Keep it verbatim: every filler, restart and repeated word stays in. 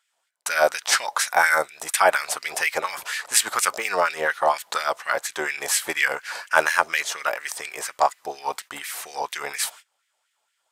uh, the chocks and the tie downs have been taken off. This is because I've been around the aircraft uh, prior to doing this video, and I have made sure that everything is above board before doing this